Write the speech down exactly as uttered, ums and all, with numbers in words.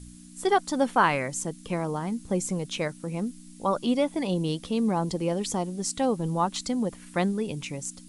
"Sit up to the fire," said Caroline, placing a chair for him, while Edith and Amy came round to the other side of the stove and watched him with friendly interest.